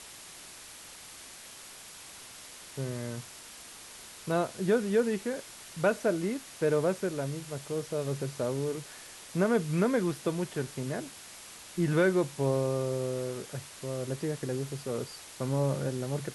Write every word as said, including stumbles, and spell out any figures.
Sí. No, yo, yo dije, va a salir, pero va a ser la misma cosa, va a ser sabor. No me, no me gustó mucho el final. Y luego por, ay, por la chica que le gusta esos, como el amor que